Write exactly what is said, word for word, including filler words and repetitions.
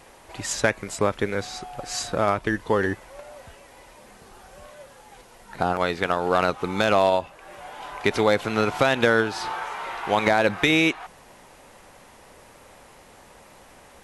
fifty seconds left in this uh, third quarter. Conway's going to run up the middle. Gets away from the defenders. One guy to beat.